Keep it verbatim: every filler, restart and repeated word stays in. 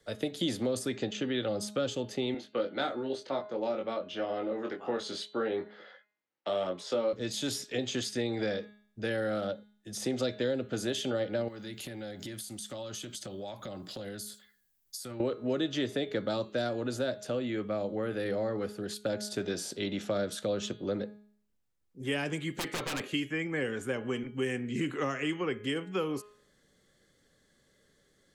I think he's mostly contributed on special teams, but Matt Rhule's talked a lot about John over the course of spring. Um, so it's just interesting that they're, uh, it seems like they're in a position right now where they can uh, give some scholarships to walk-on players. So what what did you think about that? What does that tell you about where they are with respects to this eighty-five scholarship limit? Yeah, I think you picked up on a key thing there, is that when when you are able to give those